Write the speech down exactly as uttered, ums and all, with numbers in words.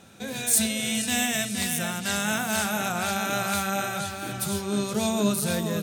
سینه میزنم تو روزه